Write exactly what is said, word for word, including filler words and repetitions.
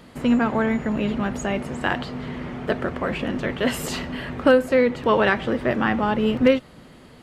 The thing about ordering from Asian websites is that the proportions are just closer to what would actually fit my body.